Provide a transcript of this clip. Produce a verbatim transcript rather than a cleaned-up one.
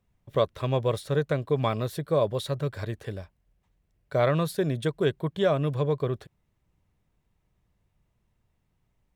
ପ୍ରଥମ ବର୍ଷରେ ତାଙ୍କୁ ମାନସିକ ଅବସାଦ ଘାରିଥିଲା, କାରଣ ସେ ନିଜକୁ ଏକୁଟିଆ ଅନୁଭବ କରୁଥିଲେ।